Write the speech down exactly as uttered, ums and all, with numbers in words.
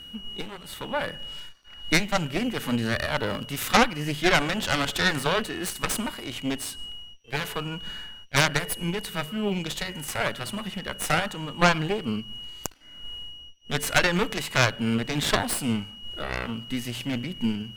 Irgendwann ist vorbei. Irgendwann gehen wir von dieser Erde. Und die Frage, die sich jeder Mensch einmal stellen sollte, ist, was mache ich mit der von ja, der mir zur Verfügung gestellten Zeit? Was mache ich mit der Zeit und mit meinem Leben? Mit all den Möglichkeiten, mit den Chancen, äh, die sich mir bieten.